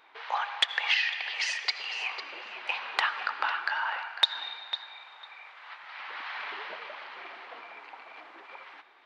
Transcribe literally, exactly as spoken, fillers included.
und beschließt ihn in Dankbarkeit.